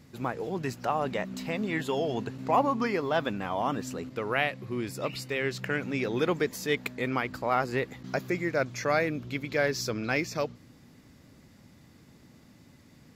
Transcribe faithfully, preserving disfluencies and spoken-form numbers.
My oldest dog at ten years old, probably eleven now, honestly. The rat who is upstairs currently a little bit sick in my closet. I figured I'd try and give you guys some nice help